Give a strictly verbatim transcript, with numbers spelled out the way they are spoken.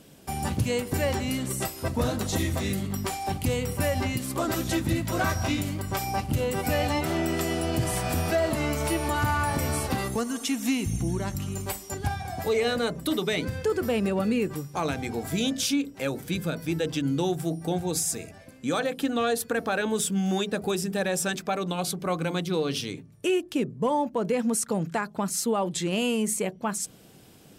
Fiquei feliz quando te vi, fiquei feliz quando te vi por aqui. Fiquei feliz, feliz demais quando te vi por aqui. Oi, Ana, tudo bem? Tudo bem, meu amigo. Olá, amigo ouvinte, é o Viva a Vida de novo com você. E olha que nós preparamos muita coisa interessante para o nosso programa de hoje. E que bom podermos contar com a sua audiência, com as